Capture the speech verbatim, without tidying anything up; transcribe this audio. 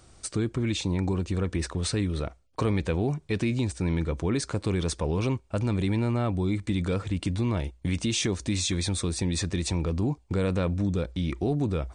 стой по величине город Европейского Союза. Кроме того, это единственный мегаполис, который расположен одновременно на обоих берегах реки Дунай, ведь еще в тысяча восемьсот семьдесят третьем году города Буда и Обуда